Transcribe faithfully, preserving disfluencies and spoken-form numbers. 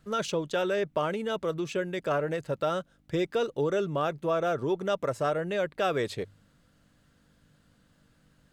ના શૌચાલય પાણીના પ્રદૂષણને કારણે થતાં ફેકલ ઓરલ માર્ગ દ્વારા રોગના પ્રસારણને અટકાવે છે.